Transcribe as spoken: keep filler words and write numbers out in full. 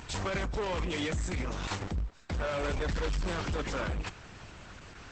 переповнює сила, але не працює хто так.